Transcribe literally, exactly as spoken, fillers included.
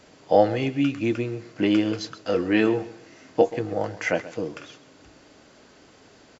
Or maybe giving players a real Pokemon trackers.